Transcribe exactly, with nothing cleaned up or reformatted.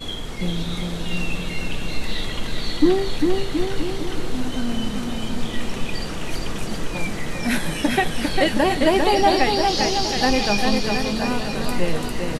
え、だいたいなんか誰か誰か誰かって